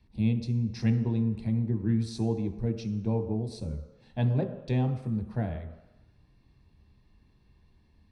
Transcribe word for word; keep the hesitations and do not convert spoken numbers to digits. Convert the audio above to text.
Panting, trembling Kangaroo saw the approaching dog also, and leapt down from the crag.